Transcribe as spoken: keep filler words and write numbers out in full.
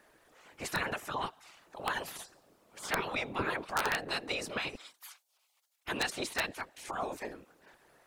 He said unto Philip, Whence shall we buy bread that these may eat? And this he said to prove him,